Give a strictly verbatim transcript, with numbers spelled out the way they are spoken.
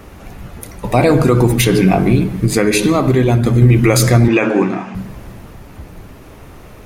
"O parę kroków przed nami zaleśniła brylantowymi blaskami laguna."